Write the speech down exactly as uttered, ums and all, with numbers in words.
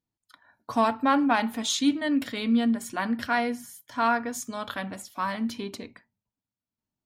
Kortmann war in verschiedenen Gremien des Landkreistages Nordrhein-Westfalen tätig.